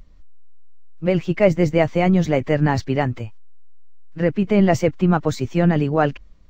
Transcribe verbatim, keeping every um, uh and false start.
Bélgica es desde hace años la eterna aspirante. Repite en la séptima posición al igual que